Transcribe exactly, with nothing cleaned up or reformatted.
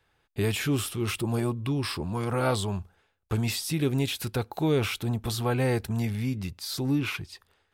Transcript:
Я чувствую, что мою душу, мой разум поместили в нечто такое, что не позволяет мне видеть, слышать